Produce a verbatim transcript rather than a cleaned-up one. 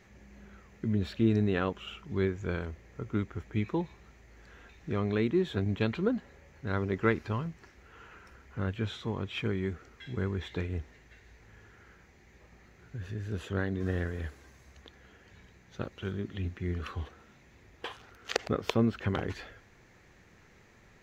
We've been skiing in the Alps with uh, a group of people, young ladies and gentlemen. They're having a great time, and I just thought I'd show you where we're staying. This is the surrounding area. It's absolutely beautiful. That sun's come out.